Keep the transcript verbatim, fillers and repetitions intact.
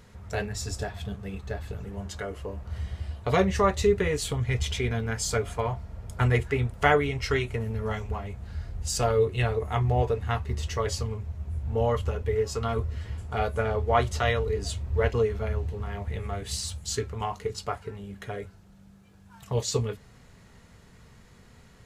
then this is definitely, definitely one to go for. I've only tried two beers from Hitachino Nest so far, and they've been very intriguing in their own way. So, you know, I'm more than happy to try some more of their beers. I know uh, their white ale is readily available now in most supermarkets back in the U K, or some of